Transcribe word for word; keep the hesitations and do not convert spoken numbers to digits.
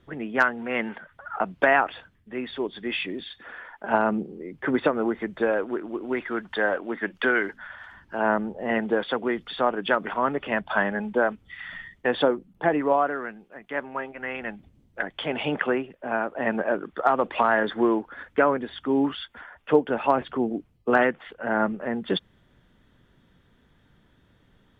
talking to young men about these sorts of issues um, could be something we could uh, we, we could uh, we could do, um, and uh, so we decided to jump behind the campaign. And, um, and so Paddy Ryder and uh, Gavin Wanganeen and uh, Ken Hinckley uh, and uh, other players will go into schools, talk to high school lads, um, and just